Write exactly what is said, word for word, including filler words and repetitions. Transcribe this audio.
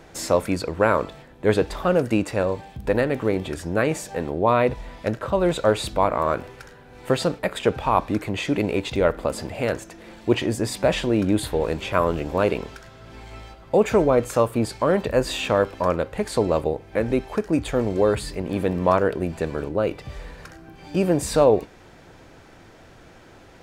selfies around. There's a ton of detail, dynamic range is nice and wide, and colors are spot on. For some extra pop, you can shoot in H D R plus enhanced, which is especially useful in challenging lighting. Ultra-wide selfies aren't as sharp on a pixel level, and they quickly turn worse in even moderately dimmer light. Even so,